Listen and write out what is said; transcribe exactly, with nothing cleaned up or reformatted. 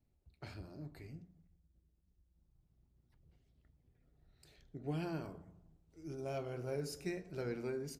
Ajá, ok. Wow. La verdad es que, la verdad es